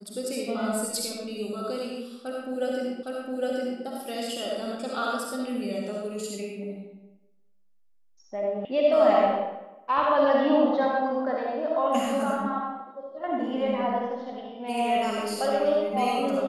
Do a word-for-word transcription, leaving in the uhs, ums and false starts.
पाँच बजे पाँच से छः अपनी योगा करी और पूरा दिन और पूरा दिन इतना फ्रेश रहता है, मतलब आलसपन नहीं रहता पूरे शरीर में। सही, ये तो है। आप अलग ही ऊर्जा पूर्ण करेंगे और जो काम हाँ, आप सोचते हो ना धीरे ढाले से शरीर में धीरे है ढाले और कोई शरीर में नहीं प्रॉब्लम होता।